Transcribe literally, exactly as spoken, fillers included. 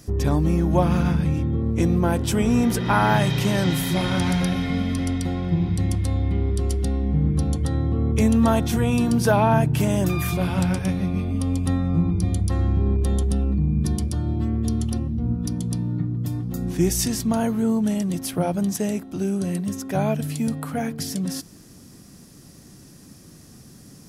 Tell me why in my dreams I can fly. In my dreams I can fly. This is my room and it's robin's egg blue and it's got a few cracks in the